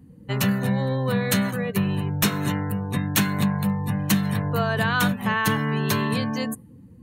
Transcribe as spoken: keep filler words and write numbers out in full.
and cooler pretty, but I'm happy it did